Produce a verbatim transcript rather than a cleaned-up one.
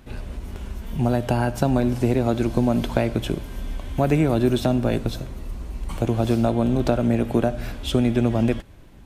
मलाई थाहा छ मैले धेरै हजुरको मन दुखाएको छु। मदेखि हजुर रुचाउनु भएको छ। बरु हजुर नबोल्नु, तर मेरो कुरा सुनिदिनु भन्दै